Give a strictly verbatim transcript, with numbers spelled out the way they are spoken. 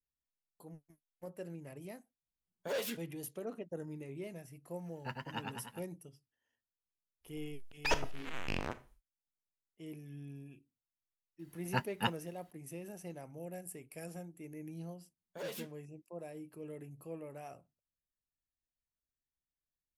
¿Cómo, cómo terminaría? Pues yo espero que termine bien, así como, como en los cuentos, que eh, el, el príncipe conoce a la princesa, se enamoran, se casan, tienen hijos y como dicen por ahí, colorín colorado.